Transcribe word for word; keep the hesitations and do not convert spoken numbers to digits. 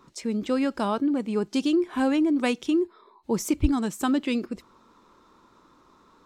to enjoy your garden, whether you're digging, hoeing and raking, or sipping on a summer drink with